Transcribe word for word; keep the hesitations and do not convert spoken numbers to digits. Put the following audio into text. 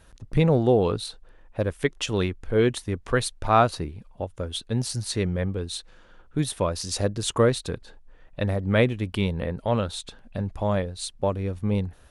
The penal laws had effectually purged the oppressed party of those insincere members whose vices had disgraced it, and had made it again an honest and pious body of men.